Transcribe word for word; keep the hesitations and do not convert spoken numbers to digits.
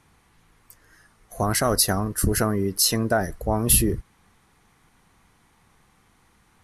黄绍强出生于清代光绪。